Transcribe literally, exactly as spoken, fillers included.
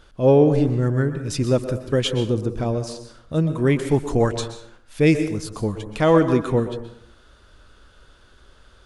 Oh, he murmured as he left the threshold of the palace. Ungrateful court, faithless court, cowardly court.